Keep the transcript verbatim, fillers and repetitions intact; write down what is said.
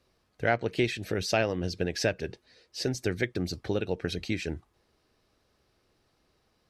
Their application for asylum has been accepted, since they're victims of political persecution.